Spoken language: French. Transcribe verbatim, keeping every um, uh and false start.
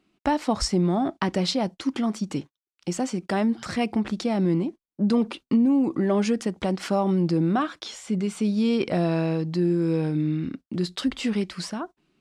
pas forcément attaché à toute l'entité. Et ça, c'est quand même très compliqué à mener. Donc, nous, l'enjeu de cette plateforme de marque, c'est d'essayer euh, de, euh, de structurer tout ça